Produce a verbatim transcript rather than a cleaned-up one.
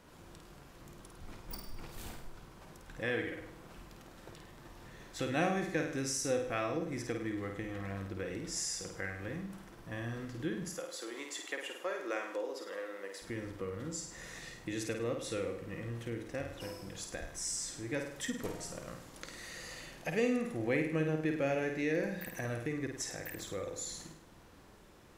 There we go. So now we've got this uh, pal. He's going to be working around the base, apparently, and doing stuff. So we need to capture five land balls and earn an experience bonus. You just level up, so open your inventory tab to open your stats. We got two points now. I think weight might not be a bad idea, and I think attack as well.